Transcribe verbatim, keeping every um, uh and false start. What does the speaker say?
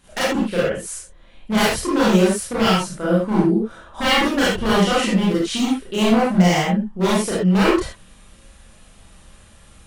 Epicurus, an abstemious philosopher who, holding that pleasure should be the chief aim of man, was, note,